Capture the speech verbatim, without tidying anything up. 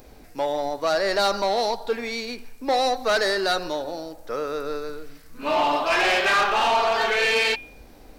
Mon valet la monte, lui, mon valet la monte. Mon valet la monte, lui.